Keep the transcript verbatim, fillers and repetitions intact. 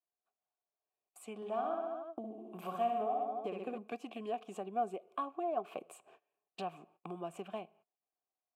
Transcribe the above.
C'est là où vraiment, il y avait comme une petite lumière qui s'allumait, on disait « Ah ouais, en fait, j'avoue, bon bah c'est vrai,